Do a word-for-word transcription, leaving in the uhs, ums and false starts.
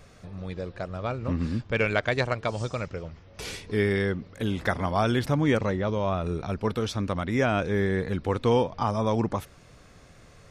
muy del carnaval, ¿no? Uh-huh. Pero en la calle arrancamos hoy con el pregón. Eh, el carnaval está muy arraigado al, al puerto de Santa María. Eh, el puerto ha dado agrupación